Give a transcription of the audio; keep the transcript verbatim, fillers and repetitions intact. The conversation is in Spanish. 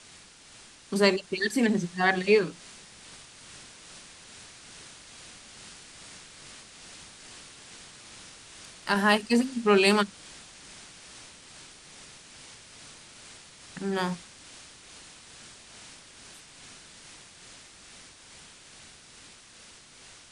O sea, investigar sin necesidad de haber leído. Ajá, es que ese es el problema. No.